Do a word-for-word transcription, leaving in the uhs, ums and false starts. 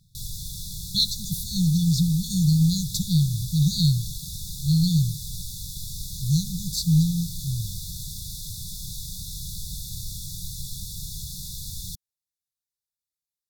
Each of the five days are right on my tongue. Behold, I know. Thou didst know all.